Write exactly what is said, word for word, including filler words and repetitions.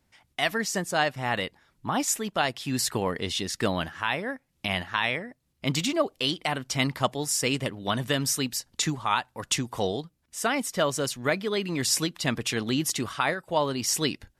Ever since I've had it, my Sleep I Q score is just going higher and higher. And did you know eight out of ten couples say that one of them sleeps too hot or too cold? Science tells us regulating your sleep temperature leads to higher quality sleep.